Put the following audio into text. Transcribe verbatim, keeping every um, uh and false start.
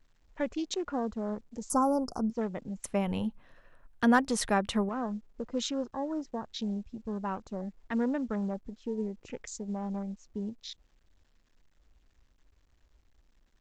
Her teacher called her the silent, observant Miss Fanny, and that described her well, because she was always watching people about her and remembering their peculiar tricks of manner and speech.